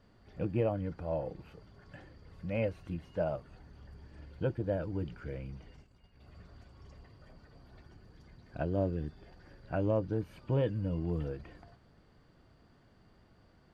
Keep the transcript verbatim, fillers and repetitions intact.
It'll get on your paws. Nasty stuff. Look at that wood crane. I love it. I love the splitting the wood.